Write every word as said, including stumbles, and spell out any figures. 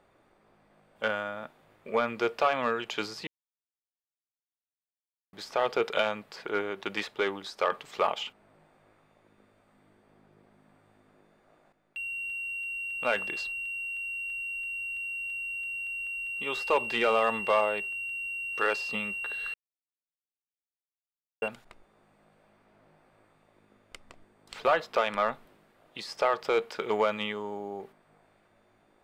Uh, when the timer reaches zero, it will be started and uh, the display will start to flash. Like this. You stop the alarm by pressing flight timer is started when you